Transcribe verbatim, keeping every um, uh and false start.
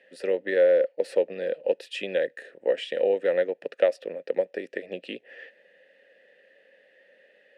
zrobię osobny odcinek właśnie ołowianego podcastu na temat tej techniki.